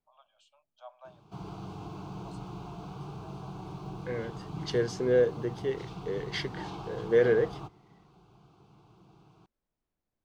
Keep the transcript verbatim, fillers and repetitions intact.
kullanıyorsun. Camdan yapıyorsun. Evet, içerisindeki ışık vererek